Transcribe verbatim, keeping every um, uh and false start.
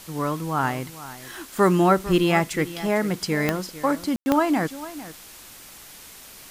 worldwide. For more pediatric care materials or to join our